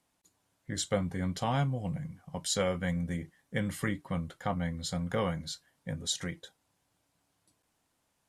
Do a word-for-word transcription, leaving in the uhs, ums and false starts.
He spent the entire morning observing the infrequent comings and goings in the street.